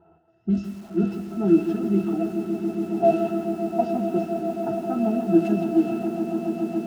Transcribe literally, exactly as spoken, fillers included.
Lotissement Le Clos des Camps, trente, trois cent soixante à Saint-Maur-de-Cazeroux.